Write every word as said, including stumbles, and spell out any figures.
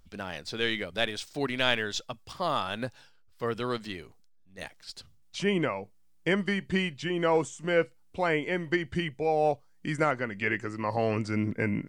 Benian. So there you go. That is 49ers upon further review next. Geno, M V P Geno Smith playing M V P ball. He's not going to get it because of Mahomes and, and